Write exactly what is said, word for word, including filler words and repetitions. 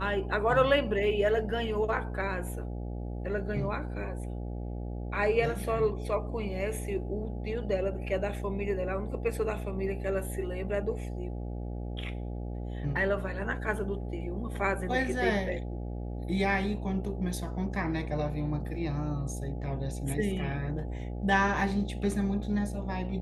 Aí, agora eu lembrei, ela ganhou a casa. Ela ganhou a casa. Aí ela só, só conhece o tio dela, que é da família dela. A única pessoa da família que ela se lembra é do tio. Aí ela vai lá na casa do tio, uma fazenda que Pois tem é. perto. E aí, quando tu começou a contar, né, que ela viu uma criança e tal, desce na Sim. escada, dá, a gente pensa muito nessa vibe